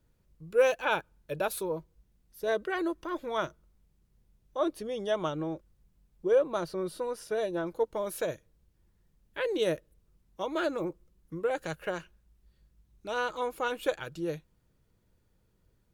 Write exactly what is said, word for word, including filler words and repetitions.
Berɛ a ɛda soɔ, sɛ berɛ no pa ho a, ɔntumi nyɛ ma no. Wei ma sonson srɛɛ Nyankopɔn sɛ, ɛnneɛ ɔmma no mmerɛ kakra na ɔmfa nhwɛ adeɛ.